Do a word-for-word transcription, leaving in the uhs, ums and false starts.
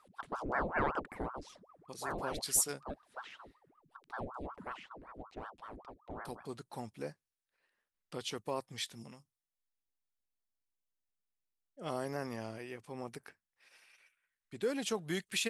Puzzle parçası topladık komple. Da çöpe atmıştım bunu. Aynen ya, yapamadık. Bir de öyle çok büyük bir şey